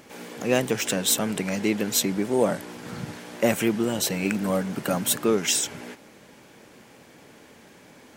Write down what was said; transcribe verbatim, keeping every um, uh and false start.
I understand something I didn't see before. Every blessing ignored becomes a curse.